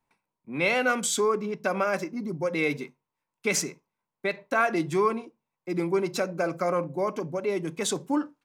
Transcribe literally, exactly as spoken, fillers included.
nenam sodi tamate ɗiɗi boɗeje kese pettaɗe joni eɗi goni caggal karot goto boɗejo keso pul